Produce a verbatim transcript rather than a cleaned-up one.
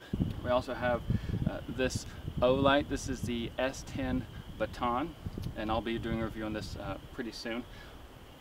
We also have uh, this Olight. This is the S ten Baton, and I'll be doing a review on this uh, pretty soon.